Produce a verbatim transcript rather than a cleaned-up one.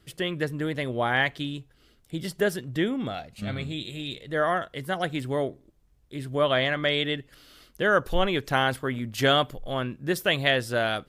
interesting, doesn't do anything wacky. He just doesn't do much. Mm-hmm. I mean, he, he there aren't. It's not like he's well he's well animated. There are plenty of times where you jump on. This thing has uh,